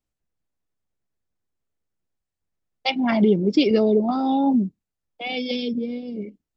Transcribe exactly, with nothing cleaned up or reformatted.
Em hòa điểm với chị rồi đúng không? Yeah, yeah, yeah.